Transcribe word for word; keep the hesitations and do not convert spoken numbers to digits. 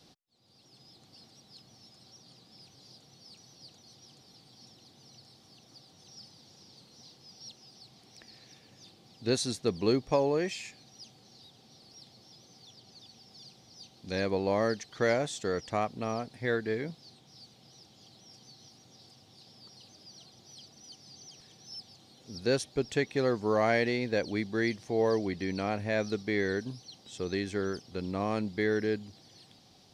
This is the blue Polish. They have a large crest or a top knot hairdo. This particular variety that we breed for, we do not have the beard, so these are the non-bearded